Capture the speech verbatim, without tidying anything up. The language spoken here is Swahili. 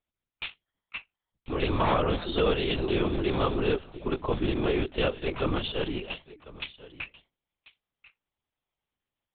Mlima wa Rwenzori ndio mlima mrefu kuliko milima yote ya Afrika Mashariki.